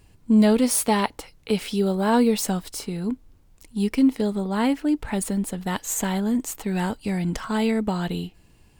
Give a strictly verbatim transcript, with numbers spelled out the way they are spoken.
Notice that if you allow yourself to, you can feel the lively presence of that silence throughout your entire body.